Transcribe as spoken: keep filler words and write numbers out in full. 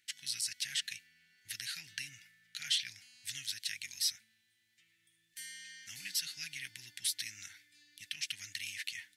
затяжку за затяжкой, выдыхал дым, кашлял, вновь затягивался. На улицах лагеря было пустынно, не то что в Андреевке,